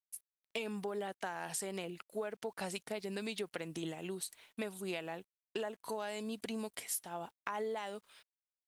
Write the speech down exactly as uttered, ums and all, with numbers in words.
embolatadas en el cuerpo, casi cayéndome, y yo prendí la luz. Me fui a la, la alcoba de mi primo que estaba al lado,